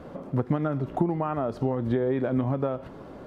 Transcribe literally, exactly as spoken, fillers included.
بتمنى انتم تكونوا معنا الاسبوع الجاي لانه هذا